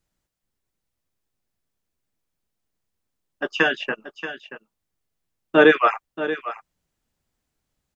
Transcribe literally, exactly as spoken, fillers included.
अच्छा अच्छा अच्छा अच्छा। अरे वाह। अरे वाह।